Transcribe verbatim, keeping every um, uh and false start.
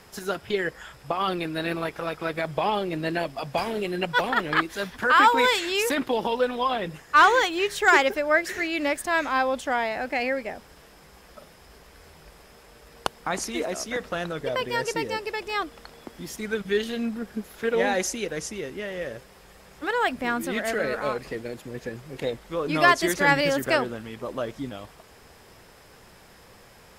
is up here, bong, and then in like like like a bong, and then a, a bong, and then a bong. I mean, it's a perfectly you, simple hole in one. I'll let you try it. If it works for you next time, I will try it. Okay, here we go. I see. I see your plan though, Gravity. Get back down. Get back down. Get back down. You see the vision, Fiddle? Yeah, I see it. I see it. Yeah, yeah. I'm gonna like bounce you over every rock. Oh, okay, that's my turn. Okay. Well, you no, got it's this, your Gravity. Let's go. You're better than me, but like you know.